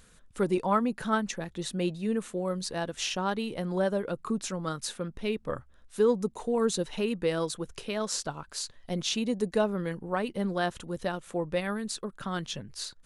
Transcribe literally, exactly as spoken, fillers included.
For the army, contractors made uniforms out of shoddy and leather accoutrements from paper, filled the cores of hay bales with kale stalks, and cheated the government right and left without forbearance or conscience.